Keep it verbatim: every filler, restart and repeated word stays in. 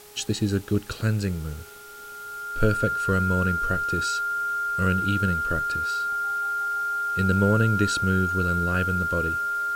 This is a good cleansing move, perfect for a morning practice or an evening practice. In the morning, this move will enliven the body,